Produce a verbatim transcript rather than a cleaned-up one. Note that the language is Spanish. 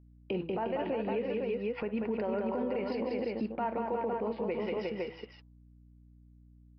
El padre Reyes fue diputado al Congreso y párroco por dos veces.